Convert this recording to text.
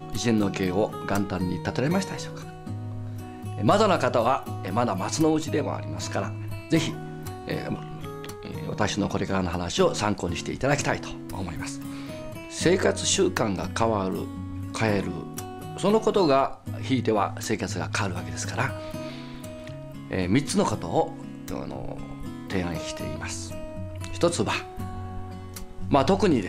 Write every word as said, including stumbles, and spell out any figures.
偉人の芸を元旦に立てられましたでしょうか。まだの方はまだ松の内でもありますから、ぜひ、えー、私のこれからの話を参考にしていただきたいと思います。生活習慣が変わる、変える、そのことがひいては生活が変わるわけですから、えー、みっつのことをあの提案しています。一つは、まあ、特に